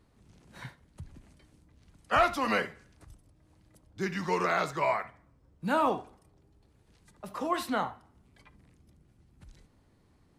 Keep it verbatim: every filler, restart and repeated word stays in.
Answer me! Did you go to Asgard? No! Of course not!